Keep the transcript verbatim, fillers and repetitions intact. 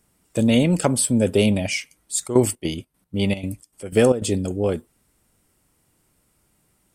The name comes from the Danish "Skovby", meaning "the village in the wood".